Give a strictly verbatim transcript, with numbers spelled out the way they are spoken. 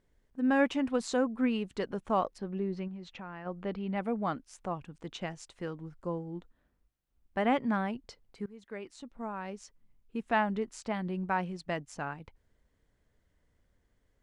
The merchant was so grieved at the thoughts of losing his child that he never once thought of the chest filled with gold. But at night, to his great surprise, he found it standing by his bedside.